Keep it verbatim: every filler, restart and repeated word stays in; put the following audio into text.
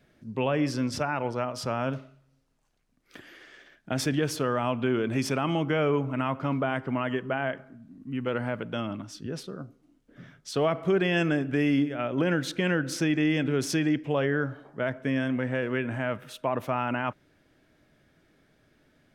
blazing saddles outside. I said, yes, sir, I'll do it. And he said, I'm going to go, and I'll come back, and when I get back, you better have it done. I said, yes, sir. So I put in the uh, Lynyrd Skynyrd C D into a C D player. Back then, we had we didn't have Spotify and Apple.